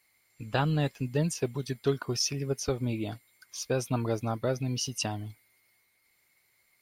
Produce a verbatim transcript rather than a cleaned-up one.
Данная тенденция будет только усиливаться в мире, связанном разнообразными сетями.